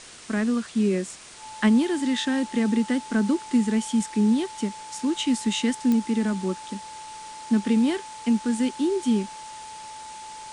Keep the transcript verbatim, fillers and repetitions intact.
В правилах ЕС они разрешают приобретать продукты из российской нефти в случае существенной переработки. Например, эн пэ зэ Индии